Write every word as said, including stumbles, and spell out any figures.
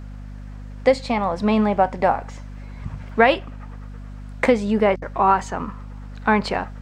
This channel is mainly about the dogs, right? Because you guys are awesome, aren't ya?